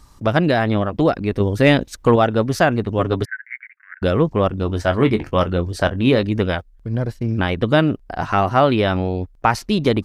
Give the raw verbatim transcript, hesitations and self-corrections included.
bahkan nggak hanya orang tua gitu, maksudnya keluarga besar gitu, keluarga besar dia jadi keluarga lu, keluarga besar lu jadi keluarga besar dia gitu kan. Bener sih. Nah itu kan hal-hal yang pasti jadi